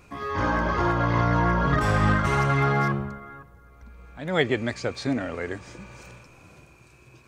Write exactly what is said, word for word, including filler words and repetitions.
I knew I'd get mixed up sooner or later.